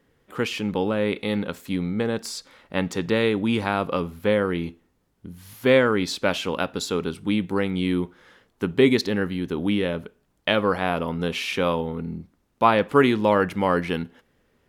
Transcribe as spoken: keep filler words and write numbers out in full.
Christian Bolle in a few minutes, and today we have a very, very special episode as we bring you the biggest interview that we have ever had on this show, and by a pretty large margin.